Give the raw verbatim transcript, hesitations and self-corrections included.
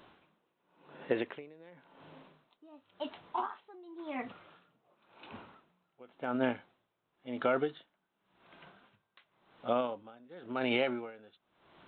Is it clean in there? Yes, it's awesome in here. What's down there? Any garbage? Oh, man, there's money everywhere in this